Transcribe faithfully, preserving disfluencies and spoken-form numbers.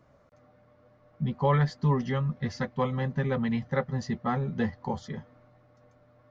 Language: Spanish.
Nicola Sturgeon es actualmente la ministra principal de Escocia.